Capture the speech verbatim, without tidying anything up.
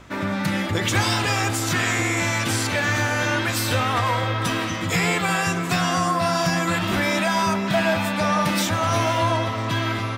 The clouded streets scare me so. Even though I repeat, I have control.